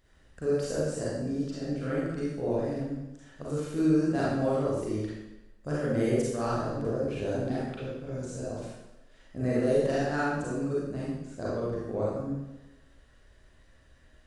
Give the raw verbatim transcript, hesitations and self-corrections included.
Calypso set meat and drink before him, of the food that mortals eat, but her maids brought ambrosia, nectar for herself, and they laid their hands on good things that were before them.